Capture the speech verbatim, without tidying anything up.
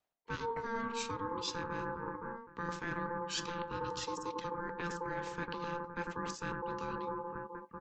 کار شروع می شود با فراموش کردن چیزی که ما از موفقیت و فرصت می دانیم.